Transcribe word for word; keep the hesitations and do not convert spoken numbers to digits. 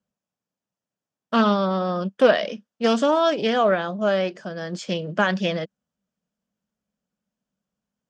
嗯，对，有时候也有人会可能请半天的